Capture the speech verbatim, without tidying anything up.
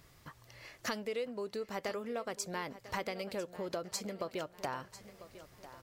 강들은 모두 바다로 흘러가지만 바다는 결코 넘치는 법이 없다.